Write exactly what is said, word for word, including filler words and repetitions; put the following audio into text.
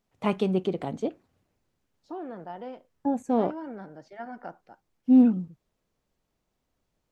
体験できる感じ。そうなんだ、あれ、そうそう。台湾なんだ、知らなかった。うん。